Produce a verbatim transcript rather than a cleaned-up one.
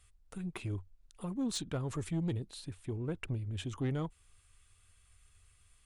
Thank you. I will sit down for a few minutes, if you'll let me, Missus Greenough.